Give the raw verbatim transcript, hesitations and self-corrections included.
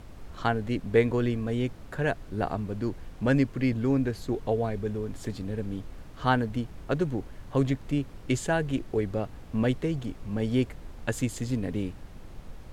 ꯍꯥꯟꯅꯗꯤ ꯕꯦꯡꯒꯣꯂꯤ ꯃꯌꯦꯛ ꯈꯔ ꯂꯥꯛꯑꯝꯕꯗꯨ ꯃꯅꯤꯄꯨꯔꯤ ꯂꯣꯟꯗꯁꯨ ꯑꯋꯥꯏꯕ ꯂꯣꯟ ꯁꯤꯖꯤꯟꯅꯔꯝꯃꯤ ꯍꯥꯟꯅꯗꯤ ꯑꯗꯨꯕꯨ ꯍꯧꯖꯤꯛꯇꯤ ꯏꯁꯥꯒꯤ ꯑꯣꯏꯕ ꯃꯩꯇꯩꯒꯤ ꯃꯌꯦꯛ ꯑꯁꯤ ꯁꯤꯖꯤꯟꯅꯔꯦ꯫